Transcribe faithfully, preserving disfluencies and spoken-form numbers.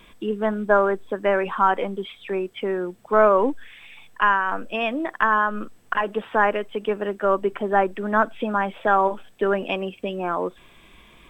even though it's a very hard industry to grow um, in, um, I decided to give it a go because I do not see myself doing anything else